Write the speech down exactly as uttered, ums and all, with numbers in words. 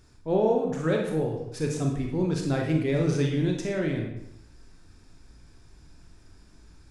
"Oh, dreadful," said some people. "Miss Nightingale is a Unitarian."